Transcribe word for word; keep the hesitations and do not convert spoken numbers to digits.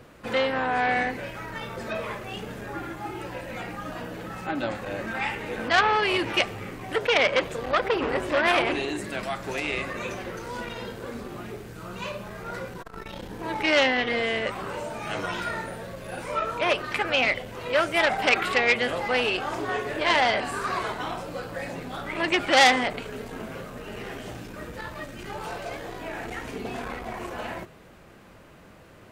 They are... I'm done with that. No, you get... Look at it. It's looking this way. I know it is, and I walk away. Look at it. Hey, come here. You'll get a picture. Just wait. Yes. Look at that.